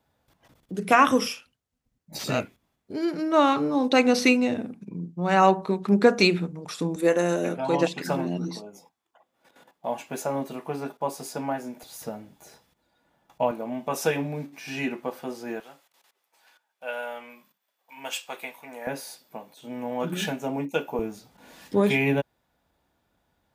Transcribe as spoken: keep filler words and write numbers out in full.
De carros? Ah, Sim. n não, não tenho assim, eh, não é algo que que me cative, não costumo ver, eh, Então corridas vamos de pensar carros, nada noutra disso. coisa. Vamos pensar noutra coisa que possa ser mais interessante. Olha, um passeio muito giro para fazer, ahm, mas para quem conhece, pronto, não Uhum. acrescenta muita coisa. Pois. Que é ir